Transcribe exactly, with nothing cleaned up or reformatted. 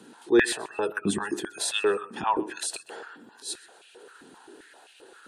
laser rod goes right through the center of the power piston. So